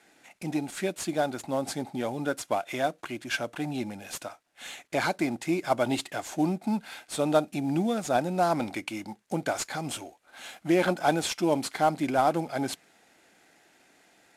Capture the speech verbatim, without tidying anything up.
In den vierzigern des neunzehnten Jahrhunderts war er britischer Premierminister. Er hat den Tee aber nicht erfunden, sondern ihm nur seinen Namen gegeben. Und das kam so. Während eines Sturms kam die Ladung eines